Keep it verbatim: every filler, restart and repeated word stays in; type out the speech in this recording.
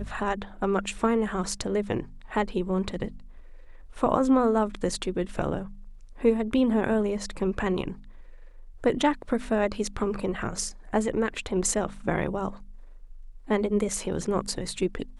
have had a much finer house to live in, had he wanted it. For Ozma loved the stupid fellow, who had been her earliest companion, but Jack preferred his pumpkin house, as it matched himself very well, and in this he was not so stupid.